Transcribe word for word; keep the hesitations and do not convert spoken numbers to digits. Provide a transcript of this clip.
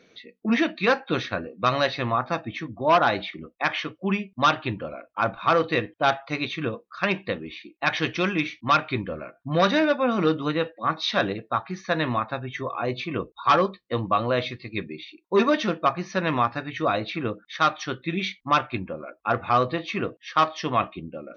উনিশশো তিয়াত্তর সালে বাংলাদেশের মাথা পিছু গড় আয় ছিল একশো কুড়ি মার্কিন ডলার, আর ভারতের তার থেকে ছিল খানিকটা বেশি, একশো চল্লিশ মার্কিন ডলার। মজার ব্যাপার হলো দু হাজার পাঁচ সালে পাকিস্তানের মাথা পিছু আয় ছিল ভারত এবং বাংলাদেশের থেকে বেশি। ওই বছর পাকিস্তানের মাথা পিছু আয় ছিল সাতশো তিরিশ মার্কিন ডলার, আর ভারতের ছিল সাতশো মার্কিন ডলার।